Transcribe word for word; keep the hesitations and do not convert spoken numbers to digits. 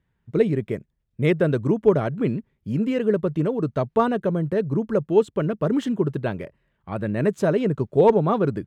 இருக்கேன். நேத்து அந்த குரூப்போட அட்மின் இந்தியர்கள பத்தின ஒரு தப்பான கமெண்ட்ட குரூப்ல போஸ்ட் பண்ண பர்மிஷன் கொடுத்துட்டாங்க. அத நெனச்சாலே எனக்கு கோவமா வருது.